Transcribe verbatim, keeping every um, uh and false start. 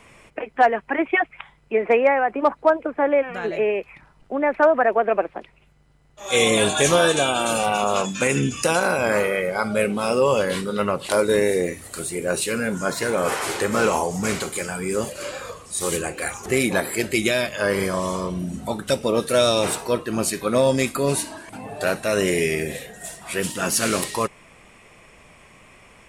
respecto a los precios y enseguida debatimos cuánto sale el, eh, un asado para cuatro personas. El tema de la venta eh, ha mermado en una notable consideración en base al tema de los aumentos que han habido sobre la carne y la gente ya eh, um, opta por otros cortes más económicos, trata de reemplazar los cortes.